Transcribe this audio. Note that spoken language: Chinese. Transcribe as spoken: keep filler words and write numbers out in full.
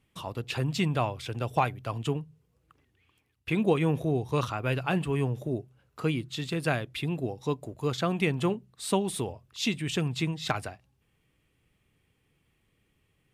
好的沉浸到神的话语当中。苹果用户和海外的安卓用户可以直接在苹果和谷歌商店中搜索戏剧圣经下载。